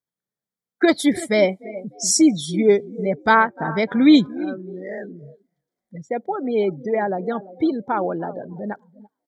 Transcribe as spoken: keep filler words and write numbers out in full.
que tu fais si Dieu n'est pas avec lui? C'est premier deux à la gagne pile parole là-dedans.